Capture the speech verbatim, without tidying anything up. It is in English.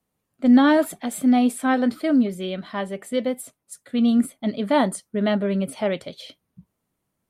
The Niles Essanay Silent Film Museum has exhibits, screenings and events remembering its heritage.